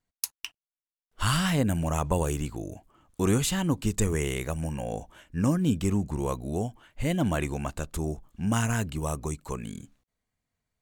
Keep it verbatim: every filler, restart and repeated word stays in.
Haha hena mũramba wa irigũ ũrĩa ũcanũkĩte wega mũno, no ningĩ rungu rwaguo hena marigũ matatũ ma rangi wa ngoikoni.